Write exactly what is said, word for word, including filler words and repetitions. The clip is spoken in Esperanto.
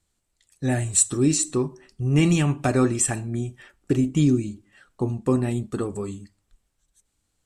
La instruisto neniam parolis al mi pri tiuj komponaj provoj.